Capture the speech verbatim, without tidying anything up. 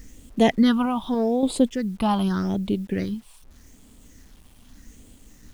that never a hole such a galliard did grace.